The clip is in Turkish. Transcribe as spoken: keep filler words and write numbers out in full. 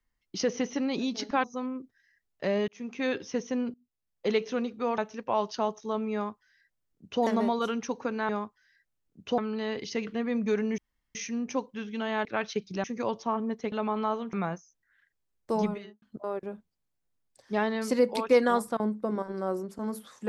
İşte sesini iyi Hı. çıkarttım. E, çünkü sesin elektronik bir ortam yükseltilip alçaltılamıyor. Evet. Tonlamaların çok önemli. Tonlu işte ne bileyim görünüşünü çok düzgün ayarlar çekilen. Çünkü o sahne teklaman lazım demez Doğru. gibi. Doğru. Yani İşte o repliklerini açıdan. asla unutmaman lazım. Sana sufle